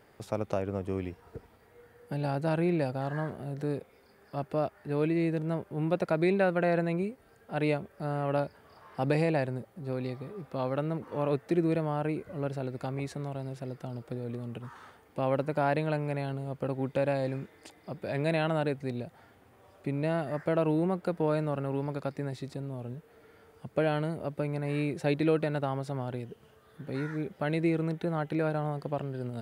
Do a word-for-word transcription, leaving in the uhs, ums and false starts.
സ്ഥലത്തായിരുന്നോ ജോലി? അല്ല, അതറിയില്ല. കാരണം ഇത് അപ്പം ജോലി ചെയ്തിരുന്ന മുമ്പത്തെ കബീലിൻ്റെ അവിടെ ആയിരുന്നെങ്കിൽ അറിയാം, അവിടെ അബഹയിലായിരുന്നു ജോലിയൊക്കെ. ഇപ്പോൾ അവിടെ നിന്നും ഒത്തിരി ദൂരം മാറി ഉള്ളൊരു സ്ഥലത്ത്, കമീസ് എന്ന് പറയുന്ന സ്ഥലത്താണ് ഇപ്പോൾ ജോലി കൊണ്ടിരുന്നത്. അപ്പോൾ അവിടുത്തെ കാര്യങ്ങൾ എങ്ങനെയാണ്, അപ്പയുടെ കൂട്ടുകാരായാലും അപ്പം എങ്ങനെയാണെന്ന് അറിയത്തില്ല. പിന്നെ അപ്പയുടെ റൂമൊക്കെ പോയെന്ന് പറഞ്ഞു, റൂമൊക്കെ കത്തി നശിച്ചെന്ന് പറഞ്ഞു. അപ്പോഴാണ് അപ്പം ഇങ്ങനെ ഈ സൈറ്റിലോട്ട് തന്നെ താമസം മാറിയത്. അപ്പോൾ ഈ പണി തീർന്നിട്ട് നാട്ടിൽ വരാമെന്നൊക്കെ പറഞ്ഞിരുന്നത്.